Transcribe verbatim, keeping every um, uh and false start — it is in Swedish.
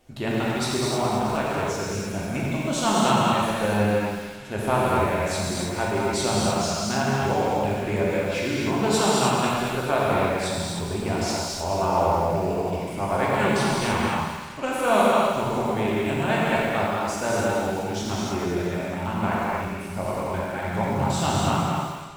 Egentligen att vi skulle ha en betraktelsen mitt under söndagen efter trefaldighet som vi hade i söndags. Men ja, det blev den tjugonde söndagen efter trefaldighet som Tobias talade om i förra veckan som kan. Och därför då kommer vi i den här veckan att istället få lyssna till en anmärkning för den gångna söndagen.